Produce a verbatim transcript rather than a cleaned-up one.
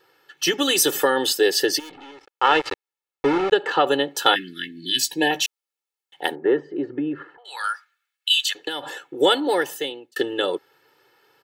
Jubilees affirms this as I think the covenant timeline must match, and this is before Egypt. Now, one more thing to note.